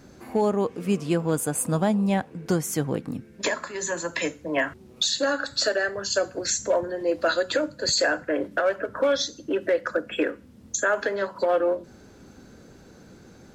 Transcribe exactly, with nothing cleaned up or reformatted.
хору від його заснування до сьогодні. Дякую за запитання. Шлях Черемоша був сповнений багатьох досягнень, але також і викликів. Завдання хору